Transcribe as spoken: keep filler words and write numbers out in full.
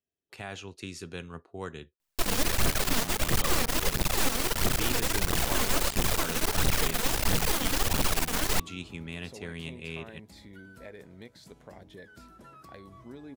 Casualties have been reported. The beat is in the far-western part of the country and key point in refugee humanitarian so aid. Trying to edit and mix the project, I really